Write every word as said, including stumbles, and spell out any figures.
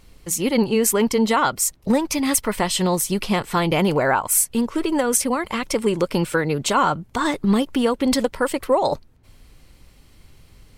You didn't use LinkedIn Jobs. LinkedIn has professionals you can't find anywhere else, including those who aren't actively looking for a new job, but might be open to the perfect role.